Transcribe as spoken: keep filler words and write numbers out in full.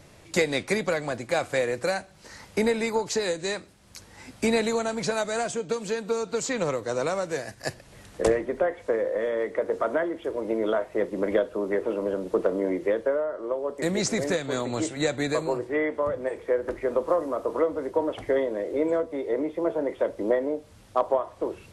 και νεκρή πραγματικά φέρετρα, είναι λίγο, ξέρετε, είναι λίγο να μην ξαναπεράσει ο Τόμψεν το, το σύνορο, καταλάβατε. Ε, κοιτάξτε, ε, κατ' επανάληψη έχουν γίνει λάθη από τη μεριά του Διεθνούς Νομισματικού Ταμείου ιδιαίτερα. Λόγω της Εμείς τι φταίμε όμως, για πείτε μου. Ναι, ξέρετε ποιο είναι το πρόβλημα. Το πρόβλημα το δικό μας ποιο είναι. Είναι ότι εμείς είμαστε ανεξαρτημένοι από αυτούς.